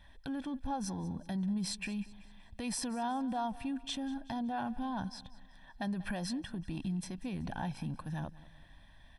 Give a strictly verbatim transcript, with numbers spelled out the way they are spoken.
A little puzzle and mystery. They surround our future and our past, and the present would be insipid, I think, without